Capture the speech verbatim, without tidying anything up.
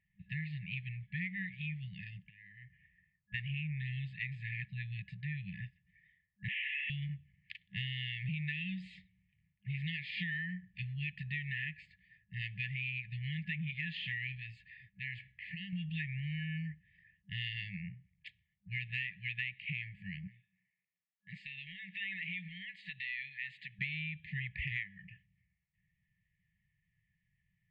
that there's an even bigger evil out there that he knows exactly what to do with. Um, he knows he's not sure of what to do next, uh, but he the one thing he is sure of is there's probably more um, where they where they came from. And so the one thing that he wants to do is to be prepared.